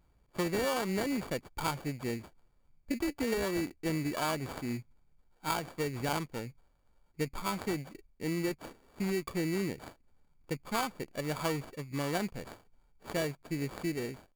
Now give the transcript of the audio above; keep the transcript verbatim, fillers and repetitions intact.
for there are many such passages, particularly in the Odyssey, as for example, the passage in which Theoclymenus, the prophet of the house of Melampus, says to the suitors,